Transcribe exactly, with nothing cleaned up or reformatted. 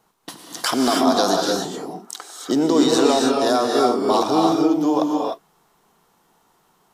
감남 아자드죠. 인도 이슬람 대학의 마흐드